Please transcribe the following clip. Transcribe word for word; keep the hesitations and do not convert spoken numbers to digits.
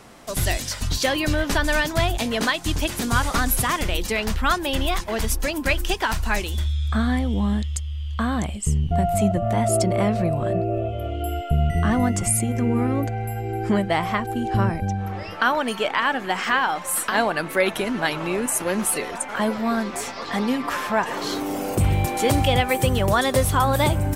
Search. Show your moves on the runway and you might be picked to model on Saturday during Prom Mania or the Spring Break Kickoff Party. I want eyes that see the best in everyone. I want to see the world with a happy heart. I want to get out of the house. I want to break in my new swimsuit. I want a new crush. Didn't get everything you wanted this holiday?